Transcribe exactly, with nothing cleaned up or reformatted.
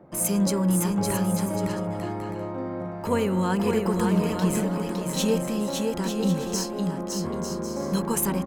戦場になった声を上げることのできず消えていった命、残された